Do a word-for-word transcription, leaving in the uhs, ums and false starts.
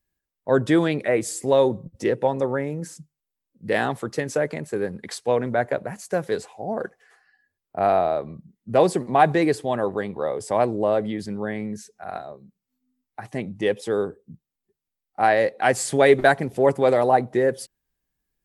or doing a slow dip on the rings down for ten seconds and then exploding back up. That stuff is hard. Um, those are my biggest one are ring rows. So I love using rings. Um, I think dips are, I, I sway back and forth whether I like dips.